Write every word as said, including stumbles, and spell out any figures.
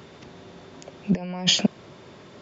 домашний